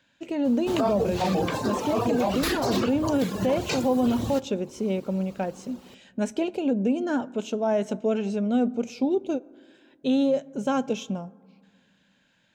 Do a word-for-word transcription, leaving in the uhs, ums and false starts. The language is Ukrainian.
Наскільки людині добре живуть? Наскільки людина отримує те, чого вона хоче від цієї комунікації? Наскільки людина почувається поруч зі мною почутою і затишно?